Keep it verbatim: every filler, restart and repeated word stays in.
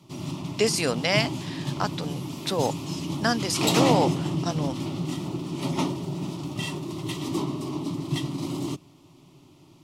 ですよね。あと、そうなんですけど、あの